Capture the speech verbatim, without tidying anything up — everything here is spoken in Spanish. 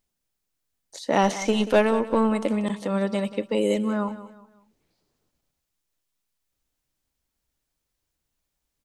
O sea, sí, pero como me terminaste, me lo tienes que pedir de nuevo.